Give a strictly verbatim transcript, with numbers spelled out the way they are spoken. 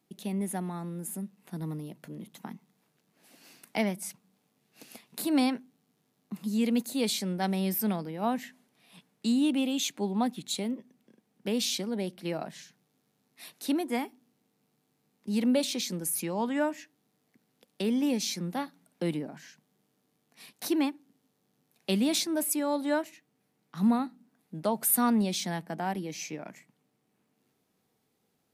Kendi zamanınızın tanımını yapın lütfen. Evet. Kimi yirmi iki yaşında mezun oluyor. İyi bir iş bulmak için beş yıl bekliyor. Kimi de yirmi beş yaşında C E O oluyor. elli yaşında ölüyor. Kimi elli yaşında C E O oluyor ama doksan yaşına kadar yaşıyor.